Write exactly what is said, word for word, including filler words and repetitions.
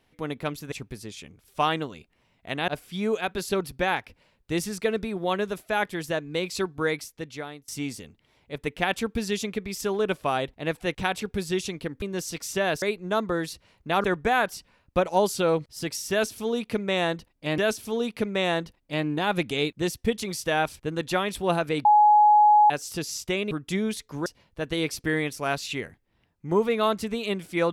when it comes to the position. Finally. And a few episodes back, this is going to be one of the factors that makes or breaks the Giants season. If the catcher position can be solidified, and if the catcher position can bring the success, great numbers, not their bats, but also successfully command and successfully command and navigate this pitching staff, then the Giants will have a that's sustaining, produce grit that they experienced last year. Moving on to the infield,